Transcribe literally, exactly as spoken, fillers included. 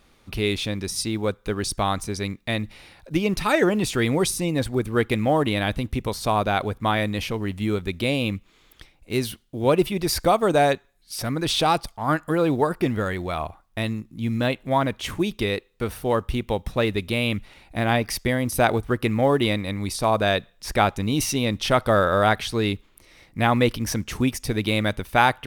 to see what the response is, and, and the entire industry, and we're seeing this with Rick and Morty, and I think people saw that with my initial review of the game, is what if you discover that some of the shots aren't really working very well, and you might want to tweak it before people play the game. And I experienced that with Rick and Morty, and, and we saw that Scott Danesi and Chuck are, are actually now making some tweaks to the game at the factory